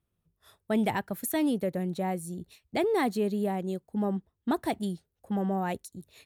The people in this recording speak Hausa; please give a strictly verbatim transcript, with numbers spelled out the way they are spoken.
wanda aka fi sani da Don Jazzy, ɗan Najeriya ne kuma makaɗi kuma mawaƙi.